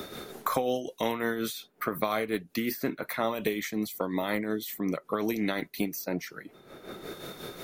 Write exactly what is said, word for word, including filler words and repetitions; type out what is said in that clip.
Coal owners provided decent accommodations for miners from the early nineteenth century.